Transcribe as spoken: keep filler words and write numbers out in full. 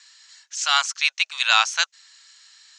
सांस्कृतिक विरासत